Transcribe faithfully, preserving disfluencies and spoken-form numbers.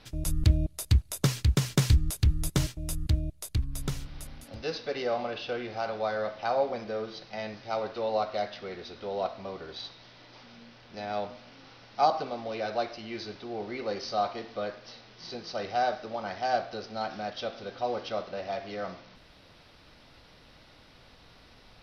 In this video I'm going to show you how to wire up power windows and power door lock actuators or door lock motors. Now optimally I'd like to use a dual relay socket, but since I have the one I have does not match up to the color chart that I have here, I'm